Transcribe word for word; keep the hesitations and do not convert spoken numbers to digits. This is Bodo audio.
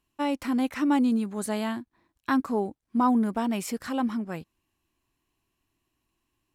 थानाय खामानिनि बजाया आंखौ मावनो बानायसो खालामहांबाय।